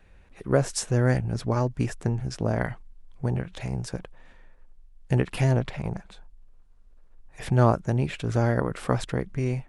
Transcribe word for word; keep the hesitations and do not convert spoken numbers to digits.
It rests therein as wild beast in his lair, when it attains it, and it can attain it. If not, then each desire would frustrate be,